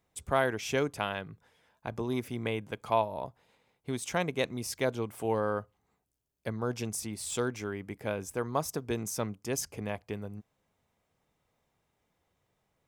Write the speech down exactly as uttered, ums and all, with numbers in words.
prior to showtime, I believe he made the call. He was trying to get me scheduled for emergency surgery because there must have been some disconnect in the